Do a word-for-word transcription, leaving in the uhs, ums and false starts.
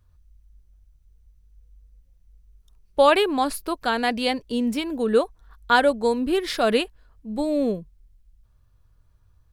পরে মস্ত কানাডিয়ান ইঞ্জিনগুলো আরও গম্ভীর স্বরে বুঁ।